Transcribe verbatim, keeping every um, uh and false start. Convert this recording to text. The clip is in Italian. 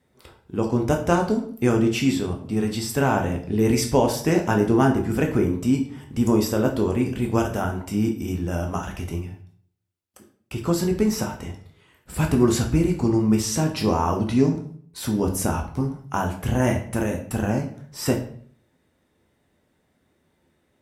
L'ho contattato e ho deciso di registrare le risposte alle domande più frequenti di voi installatori riguardanti il marketing. Che cosa ne pensate? Fatemelo sapere con un messaggio audio su WhatsApp al tre tre tre sette